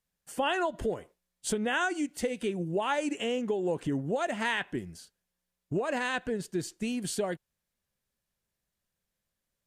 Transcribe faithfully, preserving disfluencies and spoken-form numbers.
Final point. So now you take a wide-angle look here. What happens? What happens to Steve Sarkisian?